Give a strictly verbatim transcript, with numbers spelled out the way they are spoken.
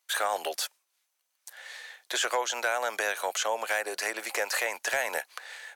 is gehandeld. Tussen Roosendaal en Bergen op Zoom rijden het hele weekend geen treinen.